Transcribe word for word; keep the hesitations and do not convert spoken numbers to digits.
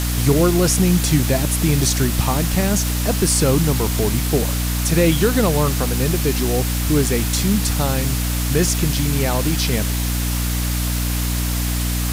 You're listening to That's the Industry podcast, episode number forty-four. Today, you're going to learn from an individual who is a two-time Miss Congeniality champion.